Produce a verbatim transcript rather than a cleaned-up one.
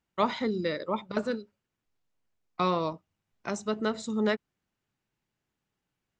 راح ال... راح بازل. اه، اثبت نفسه هناك.